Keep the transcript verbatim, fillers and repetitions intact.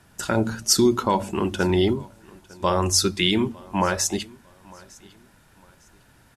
Trank zukaufenden Unternehmen waren zudem meist nicht